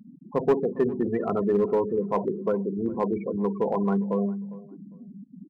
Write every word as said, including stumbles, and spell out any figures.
Support extensively unavailable to the public, but the new published on local online forums.